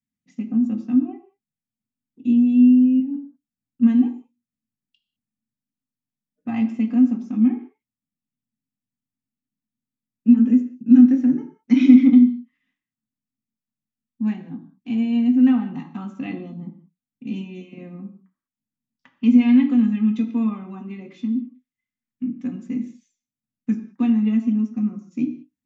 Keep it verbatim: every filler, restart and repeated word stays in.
Seconds of Summer. Y... ¿Mane? Five Seconds of Summer. ¿No te, no te suena? Bueno, eh, es una banda australiana. Eh, y se van a conocer mucho por One Direction. Entonces, pues bueno, yo así los conocí.